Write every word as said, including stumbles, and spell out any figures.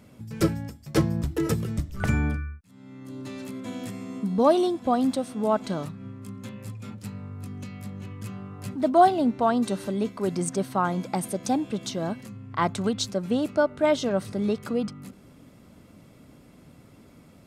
Boiling point of water. The boiling point of a liquid is defined as the temperature at which the vapor pressure of the liquid